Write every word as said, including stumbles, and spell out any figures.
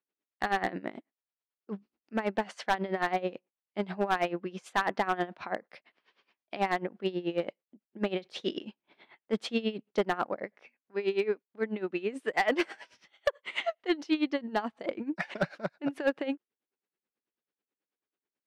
um, my best friend and I in Hawaii, we sat down in a park and we made a tea. The tea did not work. We were newbies and the tea did nothing. And so thank